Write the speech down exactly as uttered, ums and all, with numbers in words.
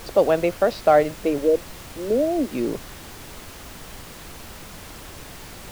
but when they first started, they would mail you